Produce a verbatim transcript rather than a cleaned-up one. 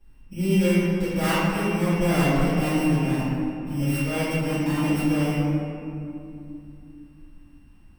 Even the doctor will know the name of them, and is ready to understand.